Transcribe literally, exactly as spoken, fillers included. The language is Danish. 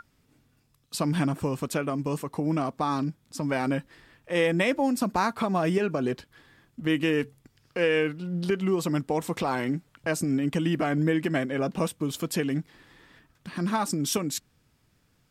som han har fået fortalt om, både fra kone og barn, som værende. Øh, naboen, som bare kommer og hjælper lidt, hvilket øh, lidt lyder som en bortforklaring af sådan en kaliber, en mælkemand eller postbudsfortælling. Han har sådan en sund